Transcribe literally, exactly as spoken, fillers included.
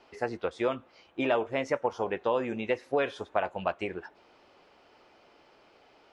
esta situación y la urgencia por sobre todo de unir esfuerzos para combatirla.